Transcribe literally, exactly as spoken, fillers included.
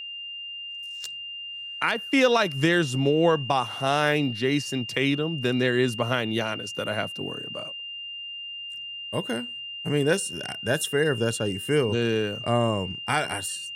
I feel like there's more behind Jason Tatum than there is behind Giannis that I have to worry about. Okay. I mean, that's that's fair if that's how you feel. Yeah. Um, I, I